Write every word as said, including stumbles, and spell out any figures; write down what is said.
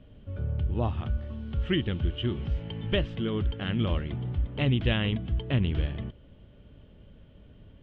Vaahak, freedom to choose. Best load and lorry. Anytime, anywhere.